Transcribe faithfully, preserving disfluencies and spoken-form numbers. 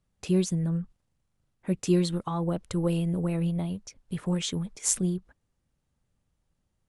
tears in them. Her tears were all wept away in the weary night before she went to sleep.